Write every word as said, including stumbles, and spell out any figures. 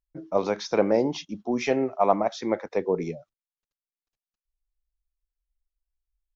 els extremenys i pugen a la màxima categoria.